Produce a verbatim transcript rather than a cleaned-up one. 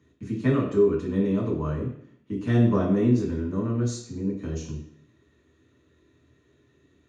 If he cannot do it in any other way, he can by means of an anonymous communication.